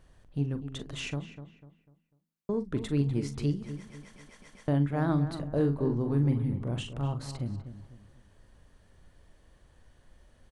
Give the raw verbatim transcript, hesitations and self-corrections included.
He looked at the shop, between his teeth, turned round to ogle the women who brushed past him.